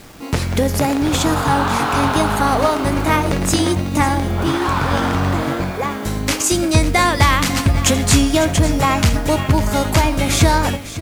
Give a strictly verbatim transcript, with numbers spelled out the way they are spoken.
躲在你身后看电话，我们弹吉他，噼里啪啦。新年到啦，春去又春来，我不和快乐说。